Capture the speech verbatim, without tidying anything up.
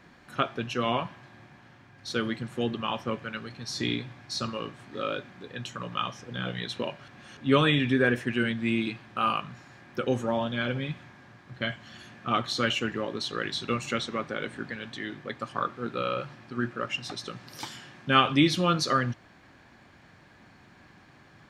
cut the jaw so we can fold the mouth open and we can see some of the, the internal mouth anatomy as well. You only need to do that if you're doing the, um, the overall anatomy, okay? Because uh, I showed you all this already, so don't stress about that if you're going to do like the heart or the, the reproduction system. Now, these ones are in